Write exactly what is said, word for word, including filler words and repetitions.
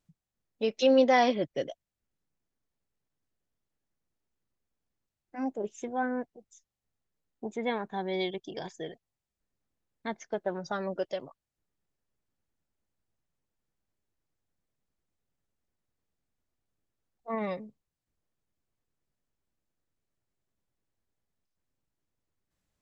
雪見大福で。なんか一番、いつでも食べれる気がする。暑くても寒くても。うん。